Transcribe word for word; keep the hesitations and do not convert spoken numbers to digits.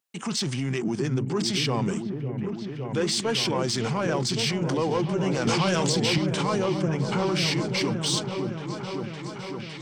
secretive unit within the British Army. They specialize in high-altitude low opening and high-altitude high opening parachute jumps.